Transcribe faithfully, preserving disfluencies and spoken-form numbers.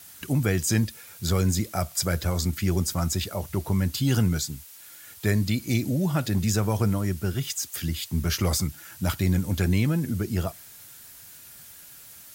Umwelt sind, sollen sie ab zweitausendvierundzwanzig auch dokumentieren müssen. Denn die E U hat in dieser Woche neue Berichtspflichten beschlossen, nach denen Unternehmen über ihre